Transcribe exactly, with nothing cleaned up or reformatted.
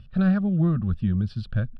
Can I have a word with you, Missus Pett?